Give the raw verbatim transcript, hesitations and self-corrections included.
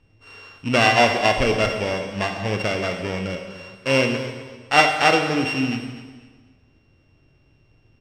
You know, I also I played basketball my whole entire life growing up, and I I didn't really see